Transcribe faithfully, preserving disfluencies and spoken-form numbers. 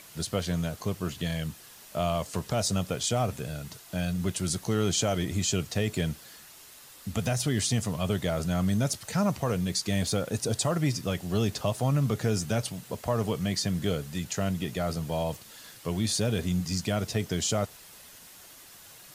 especially in that Clippers game, uh, for passing up that shot at the end, and which was a clearly shot he, he should have taken. But that's what you're seeing from other guys now. I mean, that's kind of part of Nick's game. So it's, it's hard to be like really tough on him because that's a part of what makes him good. The trying to get guys involved. But we've said it. He, he's got to take those shots.